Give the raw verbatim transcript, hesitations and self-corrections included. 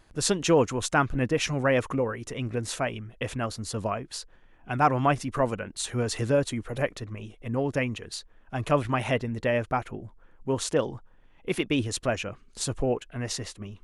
The Saint George will stamp an additional ray of glory to England's fame if Nelson survives, and that almighty Providence, who has hitherto protected me in all dangers, and covered my head in the day of battle, will still, if it be his pleasure, support and assist me.